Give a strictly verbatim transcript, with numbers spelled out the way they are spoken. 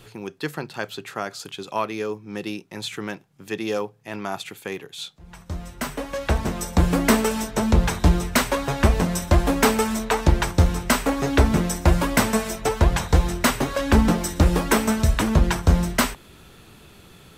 working with different types of tracks such as audio, MIDI, instrument, video, and master faders.